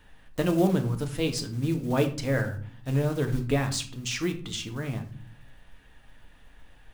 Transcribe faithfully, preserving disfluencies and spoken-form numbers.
then a woman with a face of mute white terror, and another who gasped and shrieked as she ran.